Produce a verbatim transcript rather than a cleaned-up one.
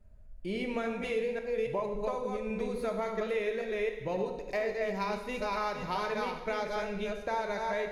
ई मंदिर बहुतो हिंदू सभक लेल बहुत ऐतिहासिक आ धार्मिक प्रासंगिकता रखैत